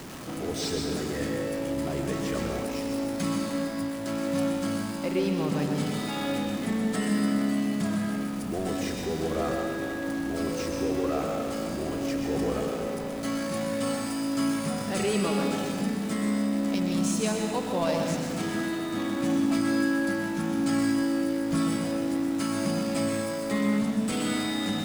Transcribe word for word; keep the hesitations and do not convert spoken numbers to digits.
Poseduje najveća moć. Rimovanje. Moć govora, moć govora, moć govora. Rimovanje. Emisija o poeziji.